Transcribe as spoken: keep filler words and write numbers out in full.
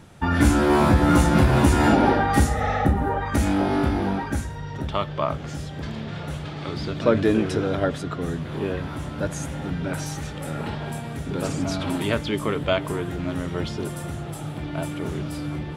The talk box. Plugged into the harpsichord. Yeah. That's the best, uh, the best instrument. You have to record it backwards and then reverse it afterwards.